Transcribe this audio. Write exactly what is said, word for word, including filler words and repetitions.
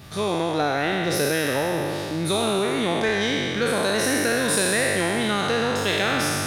Oh, la reine, c'est bien drôle. Ils nous ont loué, ils ont payé, puis là, ils sont allés s'installer au sommet, ils ont mis une antenne haute fréquence,